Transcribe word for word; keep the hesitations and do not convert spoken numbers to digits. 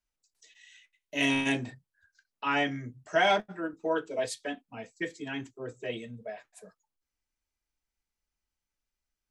And I'm proud to report that I spent my fifty-ninth birthday in the bathroom.